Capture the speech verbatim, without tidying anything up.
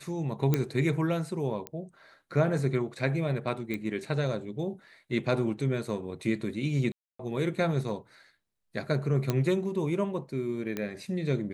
투 막 거기서 되게 혼란스러워하고 그 안에서 결국 자기만의 바둑의 길을 찾아가지고 이 바둑을 두면서 뭐 뒤에 또 이제 이기기도 하고 뭐 이렇게 하면서 약간 그런 경쟁 구도 이런 것들에 대한 심리적인